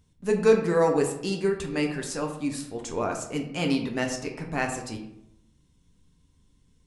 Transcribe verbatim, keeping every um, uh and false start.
The good girl was eager to make herself useful to us in any domestic capacity.